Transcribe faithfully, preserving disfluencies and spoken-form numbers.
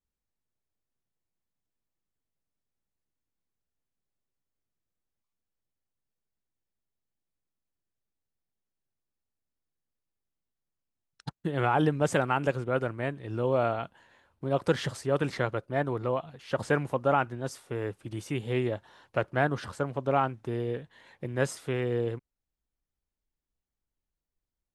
يا معلم، مثلا عندك سبايدر مان اللي هو من اكتر الشخصيات اللي شبه باتمان، واللي هو الشخصيه المفضله عند الناس في في دي سي هي باتمان، والشخصيه المفضله عند الناس في